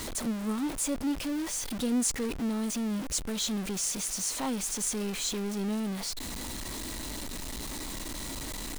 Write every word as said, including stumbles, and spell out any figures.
"It's all right," said Nicholas, again scrutinising the expression of his sister's face to see if she was in earnest.